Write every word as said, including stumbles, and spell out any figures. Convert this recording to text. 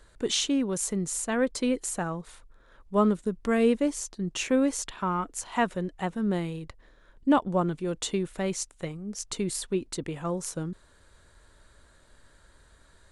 but she was sincerity itself, one of the bravest and truest hearts heaven ever made, not one of your two-faced things, too sweet to be wholesome.